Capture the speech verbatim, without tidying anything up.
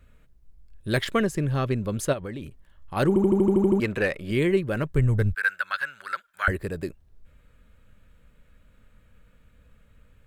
லக்ஷ்மண சின்ஹாவின் வம்சாவளி அருளுடு என்ற ஏழை வனப்பெண்ணுடன் பிறந்த மகன் மூலம் வாழ்கிறது.